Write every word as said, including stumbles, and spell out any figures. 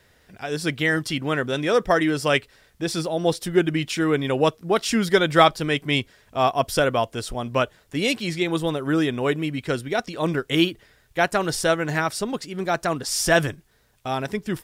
this is a guaranteed winner. But then the other party was like, this is almost too good to be true, and you know what what shoe's going to drop to make me uh, upset about this one. But the Yankees game was one that really annoyed me because we got the under eight, got down to seven and a half. Some books even got down to seven. Uh, and I think through